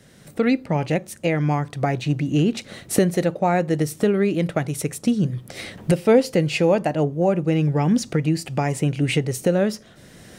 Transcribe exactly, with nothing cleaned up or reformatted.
three projects earmarked by G B H since it acquired the distillery in twenty sixteen. The first ensured that award-winning rums produced by Saint Lucia distillers